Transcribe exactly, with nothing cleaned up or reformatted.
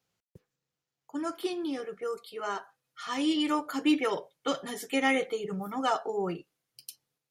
この菌による病気は、灰色カビ病と名付けられているものが多い。